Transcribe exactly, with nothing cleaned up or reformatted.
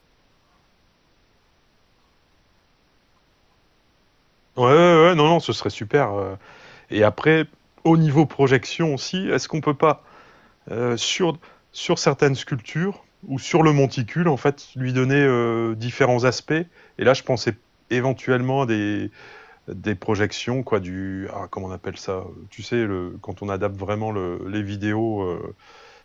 Ouais, ouais, ouais, non, non, ce serait super. euh. Et après, au niveau projection aussi, est-ce qu'on peut pas, euh, sur, sur certaines sculptures ou sur le monticule, en fait, lui donner euh, différents aspects? Et là, je pensais éventuellement à des, des projections, quoi, du... Ah, comment on appelle ça? Tu sais, le, quand on adapte vraiment le- les vidéos. euh,